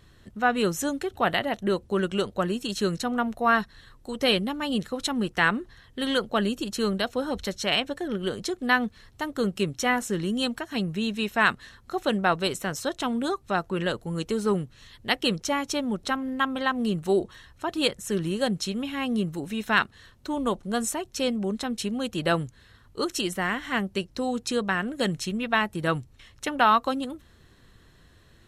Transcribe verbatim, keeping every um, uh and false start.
và biểu dương kết quả đã đạt được của lực lượng quản lý thị trường trong năm qua. Cụ thể, năm hai nghìn không trăm mười tám, lực lượng quản lý thị trường đã phối hợp chặt chẽ với các lực lượng chức năng, tăng cường kiểm tra, xử lý nghiêm các hành vi vi phạm, góp phần bảo vệ sản xuất trong nước và quyền lợi của người tiêu dùng. Đã kiểm tra trên một trăm năm mươi lăm nghìn vụ, phát hiện xử lý gần chín mươi hai nghìn vụ vi phạm, thu nộp ngân sách trên bốn trăm chín mươi tỷ đồng. Ước trị giá hàng tịch thu chưa bán gần chín mươi ba tỷ đồng. Trong đó có những